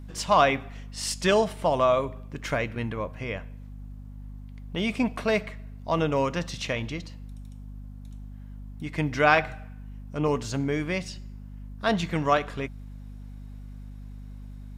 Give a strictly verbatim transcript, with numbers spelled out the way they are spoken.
type still follow the trade window up here. Now you can click on an order to change it. You can drag an order to move it, and you can right click